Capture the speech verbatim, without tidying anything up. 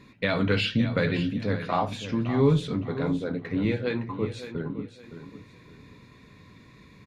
Er unterschrieb bei den Vitagraph Studios und begann seine Karriere in Kurzfilmen.